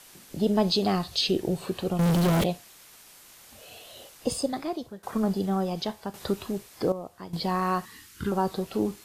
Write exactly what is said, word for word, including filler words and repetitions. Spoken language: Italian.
di immaginarci un futuro migliore. E se magari qualcuno di noi ha già fatto tutto, ha già provato tutto,